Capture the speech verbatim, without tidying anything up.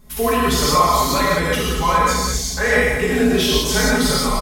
forty percent off select major appliances and get an additional ten percent off